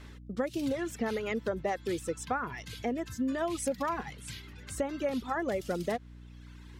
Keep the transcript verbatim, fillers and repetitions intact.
Breaking news coming in from Bet three sixty-five, and it's no surprise. Same game parlay from Bet